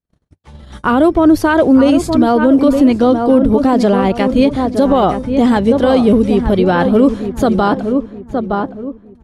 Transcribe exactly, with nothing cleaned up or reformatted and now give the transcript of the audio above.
आरोप अनुसार उनले इस्ट मेलबोर्नको सिनेगगको ढोका जलाएका थिए जब त्यहाँ भित्र यहुदी परिवारहरू सब्बात सब्बात